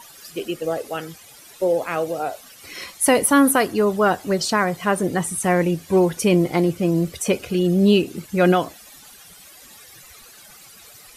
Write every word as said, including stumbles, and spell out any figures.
absolutely the right one for our work. So it sounds like your work with Shareth hasn't necessarily brought in anything particularly new. You're not